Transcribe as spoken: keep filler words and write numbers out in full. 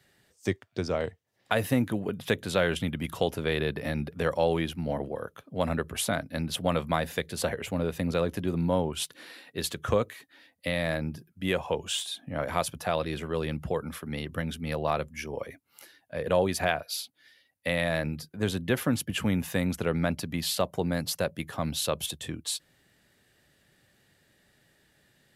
thick desire? I think thick desires need to be cultivated, and they're always more work, one hundred percent. And it's one of my thick desires. One of the things I like to do the most is to cook and be a host. You know, hospitality is really important for me. It brings me a lot of joy. It always has. And there's a difference between things that are meant to be supplements that become substitutes.